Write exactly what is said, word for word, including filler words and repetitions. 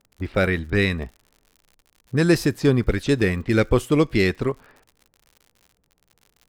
di fare il bene. Nelle sezioni precedenti l'Apostolo Pietro